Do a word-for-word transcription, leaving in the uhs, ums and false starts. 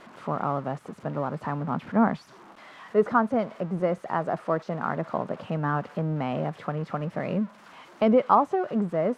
for all of us that spend a lot of time with entrepreneurs. This content exists as a Fortune article that came out in May of twenty twenty-three. And it also exists